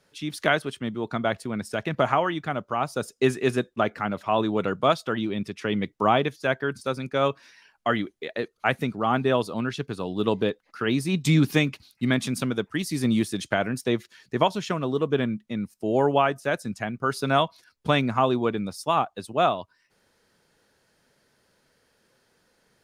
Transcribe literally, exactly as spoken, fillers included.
Chiefs guys, which maybe we'll come back to in a second, but how are you kind of process? Is is it like kind of Hollywood or bust? Are you into Trey McBride if Zach Ertz doesn't go? Are you, I think Rondale's ownership is a little bit crazy. Do you think, you mentioned some of the preseason usage patterns. They've, they've also shown a little bit in, in four wide sets and ten personnel, playing Hollywood in the slot as well.